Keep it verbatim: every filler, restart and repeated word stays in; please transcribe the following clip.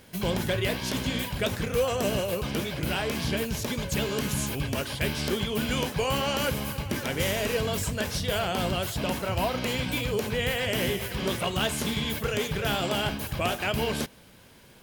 Он горячий, как кровь, он играет женским телом сумасшедшую любовь. Поверила сначала, что проворней и умней, но сдалась и проиграла, потому что